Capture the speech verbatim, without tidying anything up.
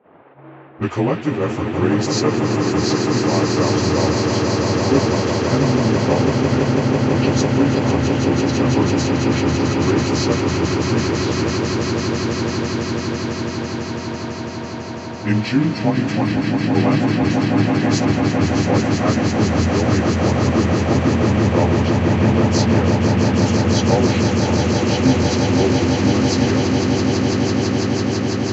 The collective effort raised seven hundred sixty-five thousand dollars, equivalent to ten million dollars, which is three times the total effort sufficient to raise the second of the previous. In June twenty twenty, Philanthropy donated one hundred million dollars to the U N C L to scholarships for students enrolled in the U N C L.